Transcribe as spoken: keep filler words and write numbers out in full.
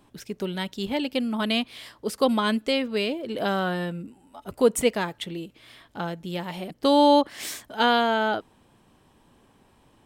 उसकी तुलना की है, लेकिन उन्होंने उसको मानते हुए कोत्से का एक्चुअली दिया है। तो आ,